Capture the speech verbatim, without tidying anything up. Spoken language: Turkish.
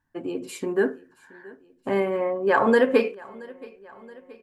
diye düşündüm. Ee, ya onları pek